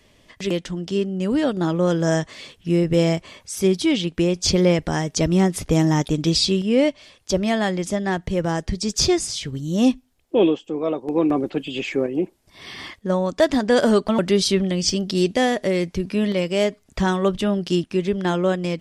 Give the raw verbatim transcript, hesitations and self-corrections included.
총기 뉴욕 나로了约세주 리베 칠레바 자미안 스텐라 딘디시유 자미안라 리자나 페바 투지 칠스 슈이 로로스토가라 고고 나메 투지 슈이 로 따탄데 콘로드슈 능신기 다 두균레게 당롭종기 규림 나로네